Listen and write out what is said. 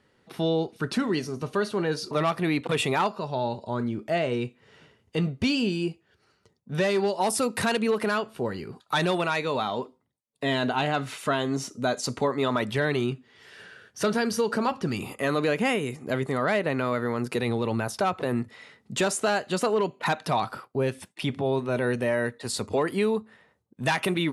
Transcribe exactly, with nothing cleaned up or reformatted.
For, for two reasons. The first one is they're not going to be pushing alcohol on you, A, and B, they will also kind of be looking out for you. I know when I go out and I have friends that support me on my journey, sometimes they'll come up to me and they'll be like, hey, everything all right? I know everyone's getting a little messed up. And just that, just that little pep talk with people that are there to support you, that can be